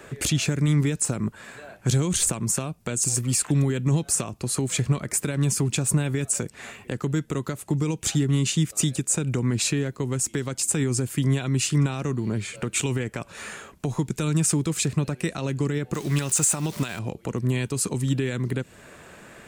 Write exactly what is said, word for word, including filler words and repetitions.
příšerným věcem. Řehoř samsa, pes z výzkumu jednoho psa, to jsou všechno extrémně současné věci. Jakoby pro Kafku bylo příjemnější vcítit se do myši jako ve zpěvačce Josefíně a myším národu, než do člověka. Pochopitelně jsou to všechno taky alegorie pro umělce samotného. Podobně je to s Ovidiem, kde